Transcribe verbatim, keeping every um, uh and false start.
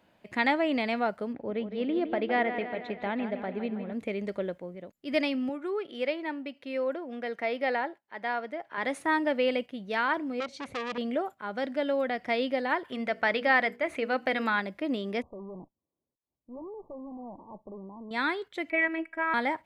கனவை நினைவாக்கும் ஒரு எளிய பரிகாரத்தை பற்றித்தான் இந்த பதிவின் மூலம் தெரிந்து கொள்ள போகிறோம். இதனை முழு இறை நம்பிக்கையோடு உங்கள் கைகளால், அதாவது அரசாங்க வேலைக்கு யார் முயற்சி செய்கிறீங்களோ அவர்களோட கைகளால் இந்த பரிகாரத்தை சிவபெருமானுக்கு நீங்க செய்யணும். என்ன செய்யணும் அப்படின்னா, ஞாயிற்றுக்கிழமை கால